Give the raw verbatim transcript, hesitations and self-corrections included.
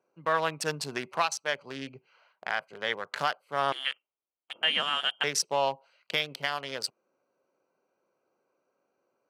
Burlington to the Prospect League after they were cut from baseball. Kane County is